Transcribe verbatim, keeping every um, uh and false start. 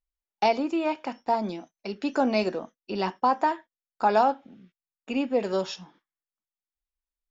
El iris es castaño, el pico negro y las patas color gris verdoso.